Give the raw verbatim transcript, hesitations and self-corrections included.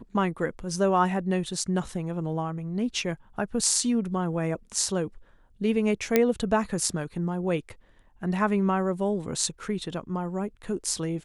my grip as though I had noticed nothing of an alarming nature, I pursued my way up the slope, leaving a trail of tobacco smoke in my wake, and having my revolver secreted up my right coat sleeve.